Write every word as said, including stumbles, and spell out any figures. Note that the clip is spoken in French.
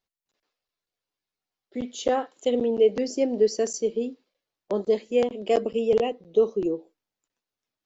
Puccia terminait deuxième de sa série en derrière Gabriela Dorio.